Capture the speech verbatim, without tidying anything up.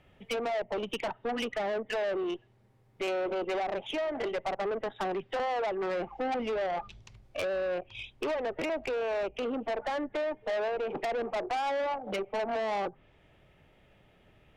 el tema de políticas públicas dentro del, de, de, de la región, del departamento de San Cristóbal, nueve de julio, eh, y bueno, creo que, que es importante poder estar empapado de cómo